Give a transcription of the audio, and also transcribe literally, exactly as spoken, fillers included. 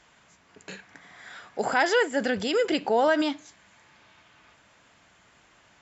ухаживать за другими приколами